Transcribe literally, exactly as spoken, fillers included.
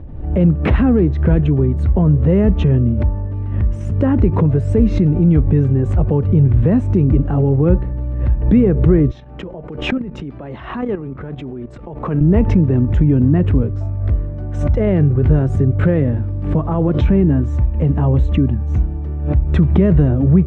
Encourage graduates on their journey. Start a conversation in your business about investing in our work. Be a bridge to opportunity by hiring graduates or connecting them to your networks. Stand with us in prayer for our trainers and our students. Together we